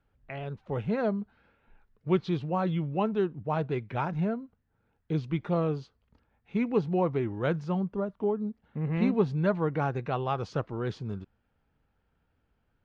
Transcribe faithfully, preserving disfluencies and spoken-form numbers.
And for him, which is why you wondered why they got him, is because he was more of a red zone threat, Gordon. Mm-hmm. He was never a guy that got a lot of separation in the